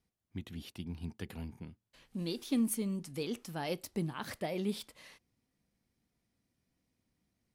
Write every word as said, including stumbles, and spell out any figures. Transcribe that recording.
mit wichtigen Hintergründen. Mädchen sind weltweit benachteiligt.